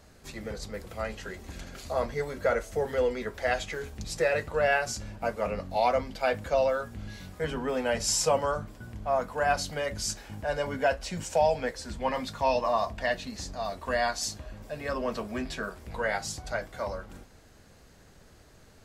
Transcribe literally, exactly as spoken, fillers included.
A few minutes to make a pine tree. Um, here we've got a four millimeter pasture static grass. I've got an autumn type color. Here's a really nice summer uh, grass mix, and then we've got two fall mixes. One of them's called uh, Apache uh, grass, and the other one's a winter grass type color.